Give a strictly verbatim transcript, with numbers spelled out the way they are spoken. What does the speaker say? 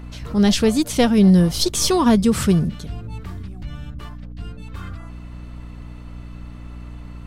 On a choisi de faire une fiction radiophonique.